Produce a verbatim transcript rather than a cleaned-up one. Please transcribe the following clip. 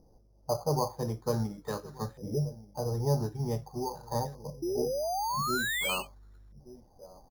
Après avoir fait l'école militaire de Saint-Cyr, Adrien de Lignacourt entre au de Hussards.